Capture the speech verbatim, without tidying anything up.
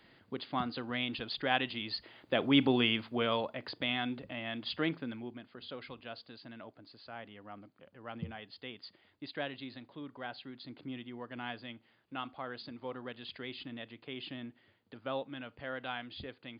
which funds a range of strategies that we believe will expand and strengthen the movement for social justice and an open society around the, around the United States. These strategies include grassroots and community organizing, nonpartisan voter registration and education, development of paradigm-shifting